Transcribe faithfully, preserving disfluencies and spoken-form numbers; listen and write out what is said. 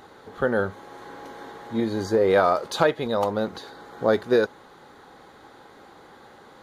printer uses a uh, typing element like this.